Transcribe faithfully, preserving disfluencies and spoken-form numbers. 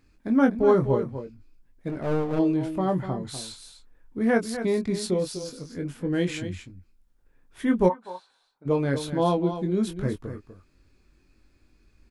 In my boyhood, in our lonely farmhouse, we had scanty sources of information. Few books, and only a small weekly newspaper.